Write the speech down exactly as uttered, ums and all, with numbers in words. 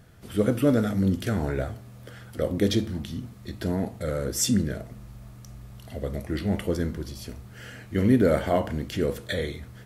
Vous aurez besoin d'un harmonica en La. Alors Gadget Boogie étant euh, si mineur. On va donc le jouer en troisième position. You need a harp in the key of A.